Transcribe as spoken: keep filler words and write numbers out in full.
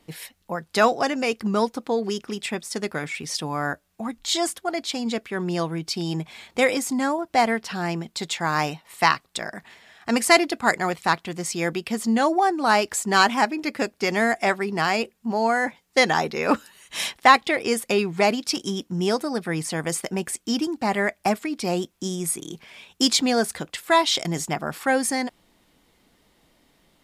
or don't want to make multiple weekly trips to the grocery store, or just want to change up your meal routine, there is no better time to try Factor. I'm excited to partner with Factor this year because no one likes not having to cook dinner every night more than I do. Factor is a ready-to-eat meal delivery service that makes eating better every day easy. Each meal is cooked fresh and is never frozen.